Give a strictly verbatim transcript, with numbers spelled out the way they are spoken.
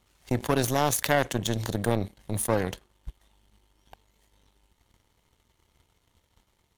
He put his last cartridge into the gun and fired.